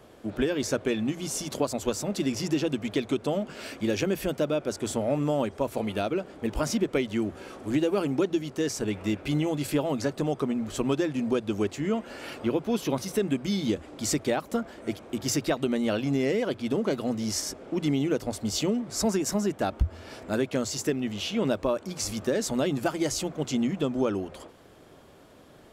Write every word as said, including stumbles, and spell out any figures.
Il s'appelle Nuvici trois cent soixante, il existe déjà depuis quelques temps. Il n'a jamais fait un tabac parce que son rendement n'est pas formidable, mais le principe n'est pas idiot. Au lieu d'avoir une boîte de vitesse avec des pignons différents, exactement comme une, sur le modèle d'une boîte de voiture, il repose sur un système de billes qui s'écartent et, et qui s'écartent de manière linéaire et qui donc agrandissent ou diminuent la transmission sans, sans étape. Avec un système Nuvici, on n'a pas X vitesse, on a une variation continue d'un bout à l'autre.